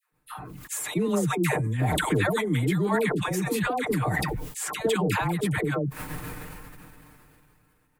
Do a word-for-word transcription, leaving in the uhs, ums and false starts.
Seamlessly connect with every major marketplace and shopping cart. Schedule package pickup.